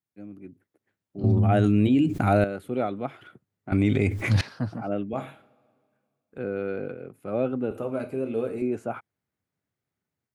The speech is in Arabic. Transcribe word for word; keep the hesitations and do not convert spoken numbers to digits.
جامد جدًا. وعلى إمم. النيل على sorry على البحر، على النيل إيه، على البحر آآ، فواخدة طابع كده اللي هو إيه صح